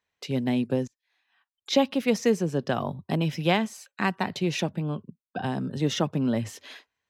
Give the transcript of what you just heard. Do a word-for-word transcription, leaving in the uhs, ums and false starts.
to your neighbours. Check if your scissors are dull, and if yes, add that to your shopping um, your shopping list